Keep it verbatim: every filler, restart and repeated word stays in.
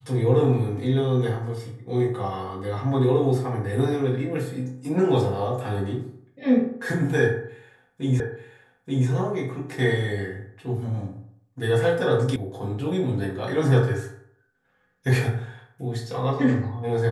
보통 여름은 일 년에 한 번씩 오니까 내가 한 번 여름 옷을 하면 내년에도 입을 수 있, 는 거잖아, 당연히. 응. 근데 이- 이상하게 그렇게 좀 내가 살 때라 느끼고 건조기 문제인가? 이런 생각도 했어. 내가 뭐 진짜 안 하잖아. 이런 생각.